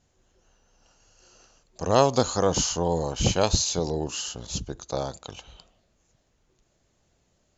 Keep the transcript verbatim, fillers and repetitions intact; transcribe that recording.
правда хорошо щас все лучше спектакль